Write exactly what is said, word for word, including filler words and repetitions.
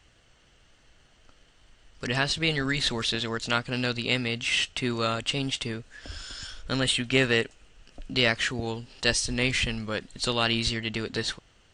But it has to be in your resources, or it's not going to know the image to uh, change to, unless you give it the actual destination, but it's a lot easier to do it this way.